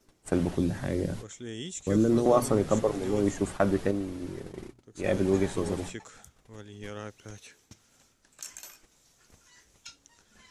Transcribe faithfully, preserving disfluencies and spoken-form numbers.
سلب كل حاجة، ولا إن هو أصلا يكبر الموضوع ويشوف حد تاني يقابل وجهة نظره.